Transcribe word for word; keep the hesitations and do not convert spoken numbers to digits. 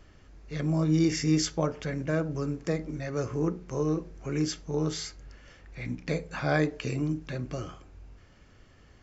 M O E Sea Sports Centre, Boon Teck Neighbourhood Police Post and Teck Hai Keng Temple.